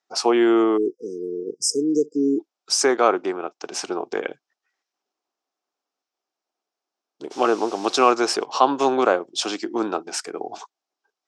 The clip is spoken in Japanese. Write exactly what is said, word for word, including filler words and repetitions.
そういう、えー、戦略性があるゲームだったりするので、まあ、なんかもちろんあれですよ。半分ぐらいは正直運なんですけど、